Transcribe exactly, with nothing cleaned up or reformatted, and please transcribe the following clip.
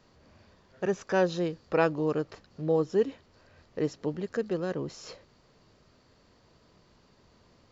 Расскажи про город Мозырь, Республика Беларусь.